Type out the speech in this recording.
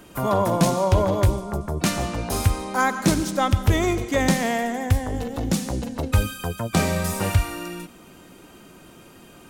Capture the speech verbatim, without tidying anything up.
fall. I couldn't stop thinking